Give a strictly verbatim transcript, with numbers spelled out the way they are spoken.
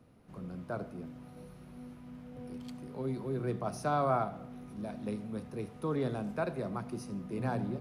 con la Antártida. Este, hoy, hoy repasaba la, la, nuestra historia en la Antártida, más que centenaria,